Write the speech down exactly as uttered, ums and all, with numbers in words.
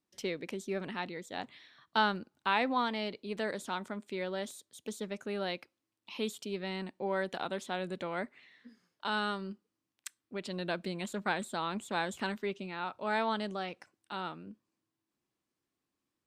too, because you haven't had yours yet. Um, I wanted either a song from Fearless, specifically like Hey Steven or The Other Side of the Door, um, which ended up being a surprise song, so I was kind of freaking out. Or I wanted like um,